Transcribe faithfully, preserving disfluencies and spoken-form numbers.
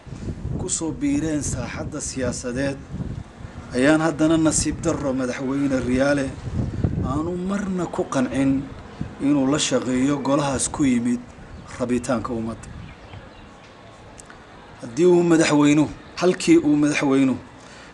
kusoo biireen saaxadda siyaasadeed ayaan haddana nasiib darro madaxweyne Riyaale aanu marna ku qancin inuu la shaqeeyo golahaas ku yimid rabitaanka ummadda haddii uu madaxweynuhu halkii uu madaxweynuhu